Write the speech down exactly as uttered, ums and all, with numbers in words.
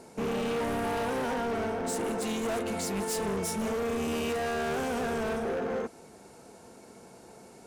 Среди ярких светил сны.